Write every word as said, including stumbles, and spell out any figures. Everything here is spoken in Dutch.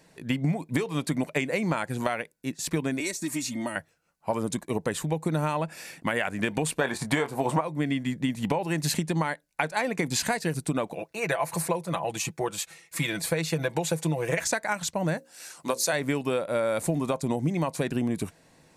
Die mo- wilden natuurlijk nog één-één maken. Ze waren, speelden in de eerste divisie, maar hadden natuurlijk Europees voetbal kunnen halen. Maar ja, die Den Bosch-spelers die durfden volgens mij ook weer niet die, die, die bal erin te schieten. Maar uiteindelijk heeft de scheidsrechter toen ook al eerder afgefloten. Nou, al die supporters vierden het feestje. En Den Bosch heeft toen nog een rechtszaak aangespannen. Hè? Omdat zij wilden, uh, vonden dat er nog minimaal twee, drie minuten